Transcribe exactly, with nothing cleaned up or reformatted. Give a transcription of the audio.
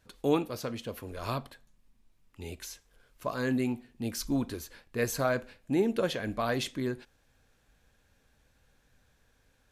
Und was habe ich davon gehabt? Nix. Vor allen Dingen nichts Gutes. Deshalb nehmt euch ein Beispiel.